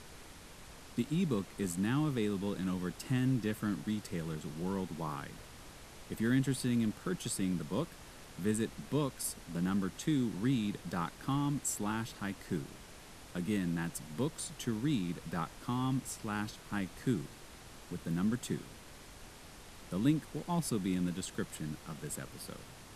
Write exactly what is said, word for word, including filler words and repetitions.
The ebook is now available in over ten different retailers worldwide. If you're interested in purchasing the book, visit books, the number two, read.com slash haiku. Again, that's books to read.com slash haiku with the number two. The link will also be in the description of this episode.